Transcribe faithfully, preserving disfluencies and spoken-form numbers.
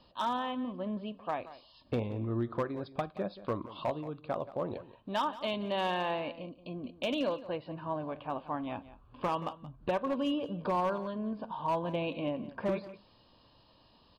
I'm Lindsay Price. And we're recording this podcast from Hollywood, California. Not in, uh, in, in any old place in Hollywood, California. From Beverly Garland's Holiday Inn. Craig,